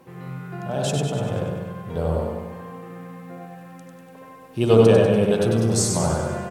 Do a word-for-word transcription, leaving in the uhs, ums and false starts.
I shook my head. No. He looked at me with a toothless smile.